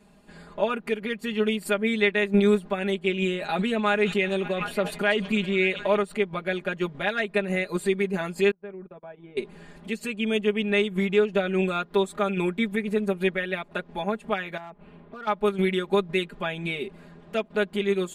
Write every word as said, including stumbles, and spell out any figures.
और क्रिकेट से जुड़ी सभी लेटेस्ट न्यूज पाने के लिए अभी हमारे चैनल को आप सब्सक्राइब कीजिए और उसके बगल का जो बेल आइकन है उसे भी ध्यान से जरूर दबाइए, जिससे कि मैं जो भी नई वीडियोस डालूंगा तो उसका नोटिफिकेशन सबसे पहले आप तक पहुंच पाएगा और आप उस वीडियो को देख पाएंगे। तब तक के लिए दोस्तों